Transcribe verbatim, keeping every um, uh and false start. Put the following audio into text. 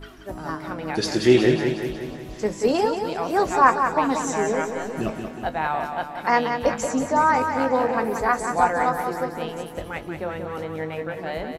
um, coming up. Just Davile. Ilsa, come see. About um, Exida, if you will, water and sewer things that might be going on in your neighborhood.